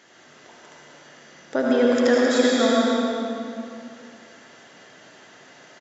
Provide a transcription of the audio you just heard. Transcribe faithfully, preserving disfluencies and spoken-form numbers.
побег второй сезон